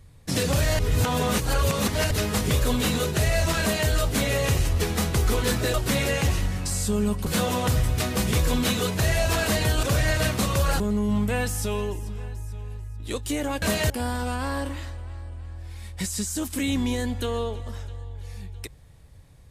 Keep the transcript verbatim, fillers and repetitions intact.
Se duele otra boca y conmigo te duelen los pies, con el dedo pie, solo con y conmigo te duelen los pies, con un beso. Yo quiero acabar ese sufrimiento.